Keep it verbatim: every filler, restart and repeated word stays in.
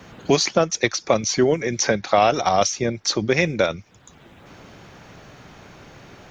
Russlands Expansion in Zentralasien zu behindern.